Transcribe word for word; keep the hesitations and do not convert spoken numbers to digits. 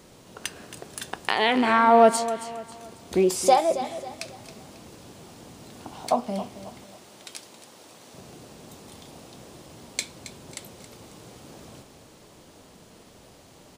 And now let's reset it. Okay.